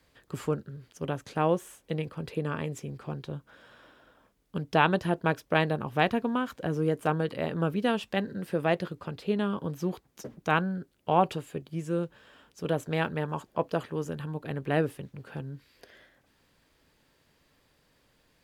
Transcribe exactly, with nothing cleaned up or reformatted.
gefunden, sodass Klaus in den Container einziehen konnte. Und damit hat Max Bryan dann auch weitergemacht. Also jetzt sammelt er immer wieder Spenden für weitere Container und sucht dann Orte für diese, sodass mehr und mehr Obdachlose in Hamburg eine Bleibe finden können.